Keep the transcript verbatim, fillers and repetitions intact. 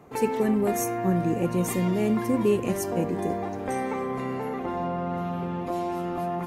Subsequent works on the adjacent land to be expedited.